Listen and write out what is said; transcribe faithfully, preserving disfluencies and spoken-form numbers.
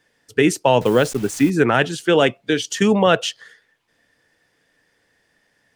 baseball the rest of the season. I just feel like there's too much